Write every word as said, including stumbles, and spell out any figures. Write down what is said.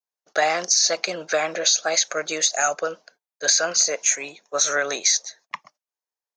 The band's second Vanderslice-produced album, "The Sunset Tree", was released.